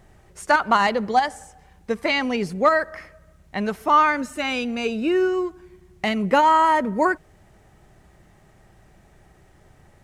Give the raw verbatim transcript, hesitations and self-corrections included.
Stop by to bless the family's work and the farm, saying, may you and God work